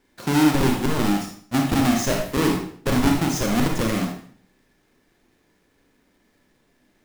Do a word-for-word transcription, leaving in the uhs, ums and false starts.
clear those wounds, we can be set free. Then we can submit to Him.